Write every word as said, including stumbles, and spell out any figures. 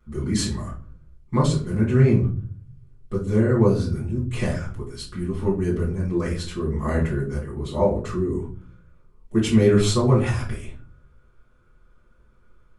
Bellissima. Must have been a dream. But there was the new cap with its beautiful ribbon and lace to remind her that it was all true, which made her so unhappy.